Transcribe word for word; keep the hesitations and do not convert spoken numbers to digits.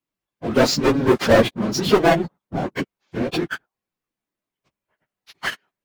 Und das nennen wir vielleicht mal Sicherung. Gut, fertig.